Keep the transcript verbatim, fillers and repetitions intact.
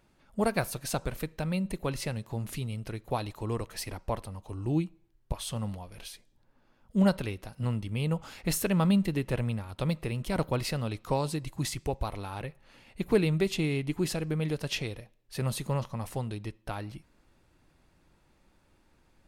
Un ragazzo che sa perfettamente quali siano i confini entro i quali coloro che si rapportano con lui possono muoversi. Un atleta, non di meno, estremamente determinato a mettere in chiaro quali siano le cose di cui si può parlare e quelle invece di cui sarebbe meglio tacere, se non si conoscono a fondo i dettagli.